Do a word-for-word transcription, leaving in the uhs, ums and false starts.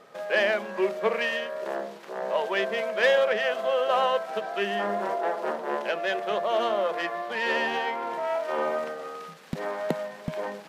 Them boots free, awaiting there his love to see, and then to her he'd sing.